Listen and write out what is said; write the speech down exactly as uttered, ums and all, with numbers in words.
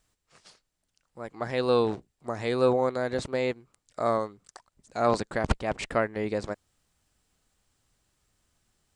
Like my Halo, my Halo one I just made. Um, that was a crappy capture card. I know you guys might.